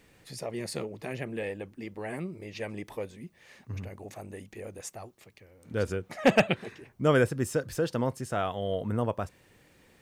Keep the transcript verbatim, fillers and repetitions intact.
Ça revient à ça. Autant j'aime le, le, les brands, mais j'aime les produits. Mm-hmm. Je suis un gros fan de I P A, de Stout. Fait que... That's it. Okay. Non, mais that's it. Puis ça, puis ça justement, tu sais, ça, on... maintenant, on va passer